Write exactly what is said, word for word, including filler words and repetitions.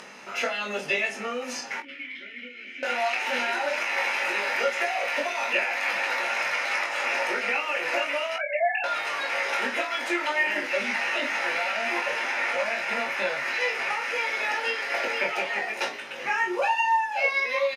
Try on those dance moves. Let's go. Come on. Yeah. We're going. Come on. You're coming too, Brandon. Go ahead, get up there. Run, woo!